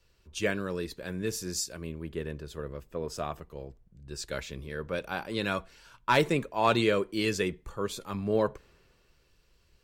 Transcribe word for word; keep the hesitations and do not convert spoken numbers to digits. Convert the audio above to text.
generally, and this is, I mean, we get into sort of a philosophical discussion here, but I, you know, I think audio is a person, a more